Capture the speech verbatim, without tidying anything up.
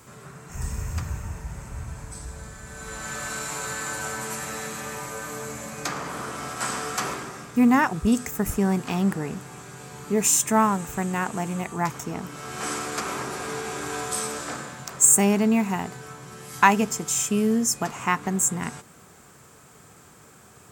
You're not weak for feeling angry. You're strong for not letting it wreck you. Say it in your head. I get to choose what happens next.